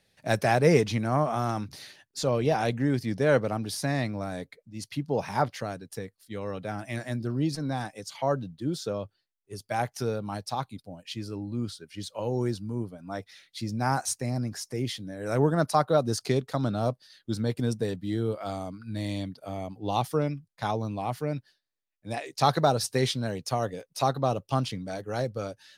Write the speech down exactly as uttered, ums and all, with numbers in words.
at that age, you know? Um, so yeah, I agree with you there, but I'm just saying, like, these people have tried to take Fiora down. And, and the reason that it's hard to do so is back to my talking point. She's elusive. She's always moving. Like, she's not standing stationary. Like, we're going to talk about this kid coming up who's making his debut, um, named um, Loughran, Kowlin Loughran. And that, talk about a stationary target, talk about a punching bag, right? But